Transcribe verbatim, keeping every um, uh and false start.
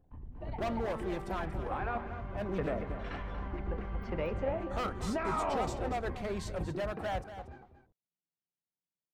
One more if we have time for it. Line up. And we today. Do. Today, today? Hurts. No! It's just another case of the Democrats